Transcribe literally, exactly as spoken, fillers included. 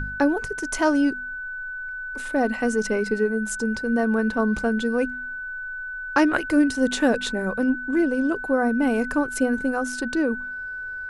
I wanted to tell you—" Fred hesitated an instant and then went on plungingly. "I might go into the church now, and really, look where I may, I can't see anything else to do.